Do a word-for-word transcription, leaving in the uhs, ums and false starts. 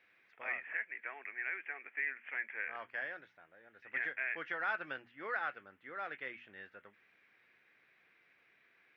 spot. I certainly don't. I mean, I was down the field trying to... Okay, I understand, I understand. But, yeah, you're, uh, but you're adamant, you're adamant, your allegation is that... The